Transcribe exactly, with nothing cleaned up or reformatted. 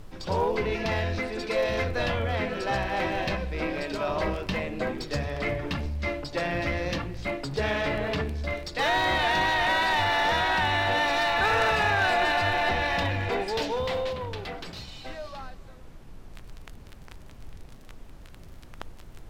Holding hands together and laughing, and all then you dance, dance, dance, dance. Oh, oh, oh.